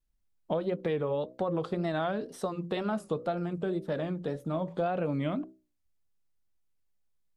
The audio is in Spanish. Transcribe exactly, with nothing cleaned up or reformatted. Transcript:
Oye, pero por lo general son temas totalmente diferentes, ¿no? Cada reunión.